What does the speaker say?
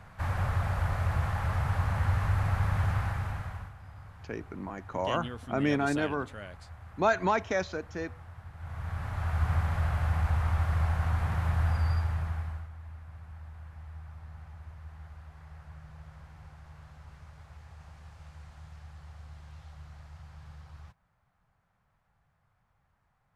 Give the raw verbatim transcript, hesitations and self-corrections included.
Tape in my car. Yeah, I mean, I never. My my cassette tape.